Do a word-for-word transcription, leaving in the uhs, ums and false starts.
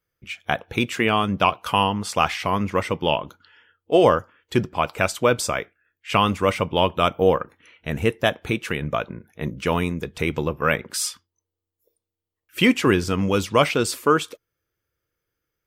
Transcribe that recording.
at patreon.com slash Sean's Russia blog, or to the podcast website, seans russia blog dot org, and hit that Patreon button and join the table of ranks. Futurism was Russia's first